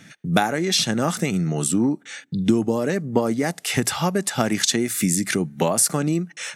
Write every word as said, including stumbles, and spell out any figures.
برای شناخت این موضوع دوباره باید کتاب تاریخچه فیزیک رو باز کنیم